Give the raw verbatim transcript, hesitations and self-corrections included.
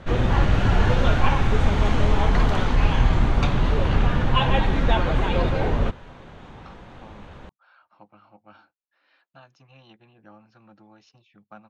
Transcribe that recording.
好吧，好吧，那今天也跟你聊了这么多兴趣有关的